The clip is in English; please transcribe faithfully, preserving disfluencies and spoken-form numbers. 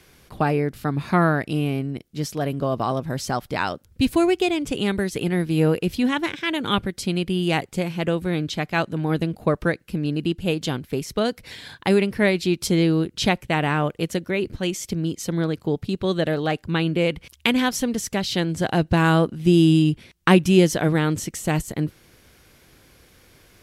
acquired from her in just letting go of all of her self-doubt. Before we get into Amber's interview, if you haven't had an opportunity yet to head over and check out the More Than Corporate community page on Facebook, I would encourage you to check that out. It's a great place to meet some really cool people that are like-minded and have some discussions about the ideas around success and